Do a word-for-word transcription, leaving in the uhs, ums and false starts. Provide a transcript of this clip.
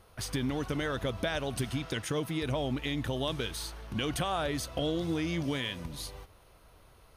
In North America battled to keep their trophy at home in Columbus. No ties, only wins.